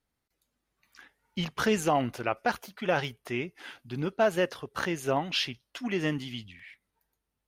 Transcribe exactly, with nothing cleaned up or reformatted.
Il présente la particularité de ne pas être présent chez tous les individus.